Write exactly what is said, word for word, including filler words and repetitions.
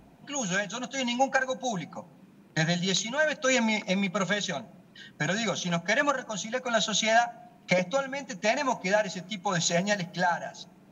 Incluso, ¿eh? Yo no estoy en ningún cargo público. Desde el diecinueve estoy en mi, en mi profesión. Pero digo, si nos queremos reconciliar con la sociedad, gestualmente tenemos que dar ese tipo de señales claras.